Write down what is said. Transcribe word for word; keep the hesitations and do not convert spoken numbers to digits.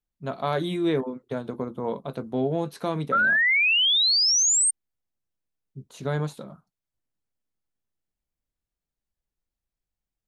な、あいうえおみたいなところと、あと母音を使うみたいな。違いました？